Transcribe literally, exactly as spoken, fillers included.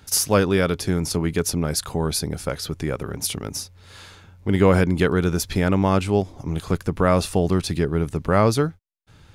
slightly out of tune so we get some nice chorusing effects with the other instruments. I'm going to go ahead and get rid of this piano module. I'm going to click the Browse folder to get rid of the browser.